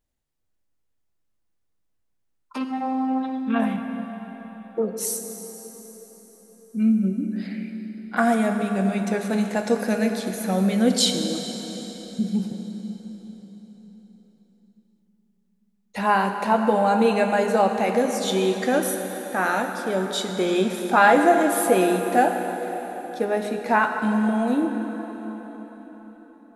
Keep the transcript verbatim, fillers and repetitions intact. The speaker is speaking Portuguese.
Ai, putz. Uhum. Ai, amiga, meu interfone tá tocando aqui, só um minutinho. Tá, tá bom, amiga, mas ó, pega as dicas, tá? Que eu te dei, faz a receita, que vai ficar muito